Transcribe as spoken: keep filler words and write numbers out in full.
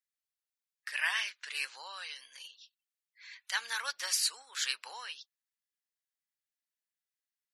Край привольный, там народ досужий, бой.